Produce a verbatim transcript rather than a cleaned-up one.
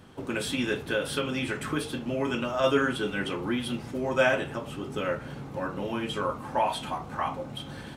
We're going to see that uh, some of these are twisted more than others, and there's a reason for that. It helps with our, our noise or our crosstalk problems.